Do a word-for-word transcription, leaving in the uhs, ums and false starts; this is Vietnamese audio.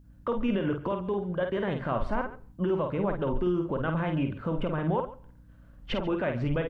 Công ty Điện lực Kon Tum đã tiến hành khảo sát, đưa vào kế hoạch đầu tư của năm hai nghìn không trăm hai mươi mốt. Trong bối cảnh dịch bệnh